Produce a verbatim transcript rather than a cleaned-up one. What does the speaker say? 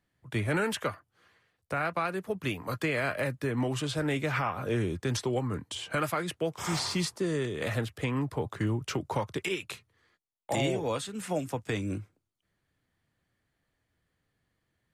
det, han ønsker. Der er bare det problem, og det er, at øh, Moses han ikke har øh, den store mønt. Han har faktisk brugt de sidste af hans penge på at købe to kogte æg. Det er og... jo også en form for penge.